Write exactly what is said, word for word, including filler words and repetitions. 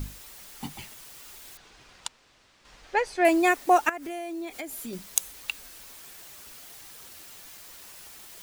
Fesre nyakpɔ aɖee nye esi.